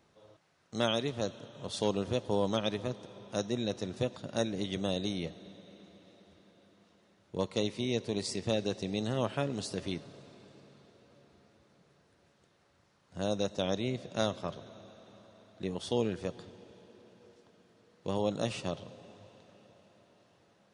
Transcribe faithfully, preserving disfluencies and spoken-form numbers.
معرفة أصول الفقه ومعرفة أدلة الفقه الإجمالية وكيفية الاستفادة منها وحال المستفيد، هذا تعريف آخر لأصول الفقه وهو الأشهر